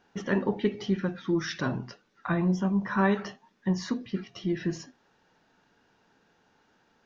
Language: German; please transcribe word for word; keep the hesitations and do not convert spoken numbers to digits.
ist ein objektiver Zustand, Einsamkeit ein subjektives.